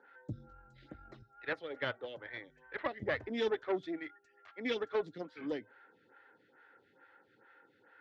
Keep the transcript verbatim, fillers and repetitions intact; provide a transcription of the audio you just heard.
And that's why they got Darvin Ham. They probably got any other coach in it. Any other coach who comes to the league.